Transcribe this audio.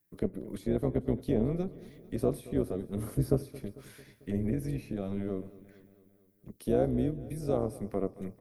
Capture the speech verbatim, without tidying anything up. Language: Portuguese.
O, campeão, o Steelers foi um campeão que anda e só desfiou, sabe? Só desfiou. Ele nem existe lá no jogo. O que é meio bizarro, assim, para